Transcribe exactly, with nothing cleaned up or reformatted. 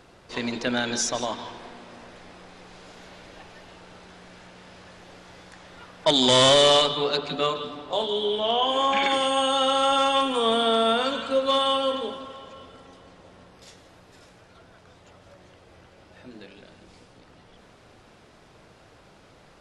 فمن تمام الصلاة. الله أكبر الله أكبر. الحمد لله.